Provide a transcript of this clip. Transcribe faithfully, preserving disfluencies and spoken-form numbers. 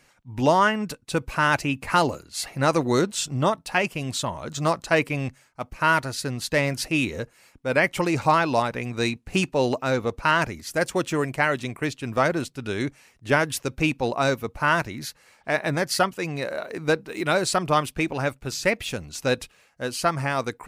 blind to party colours. In other words, not taking sides, not taking a partisan stance here, but actually highlighting the people over parties. That's what you're encouraging Christian voters to do, judge the people over parties. And that's something that, you know, sometimes people have perceptions that uh, somehow the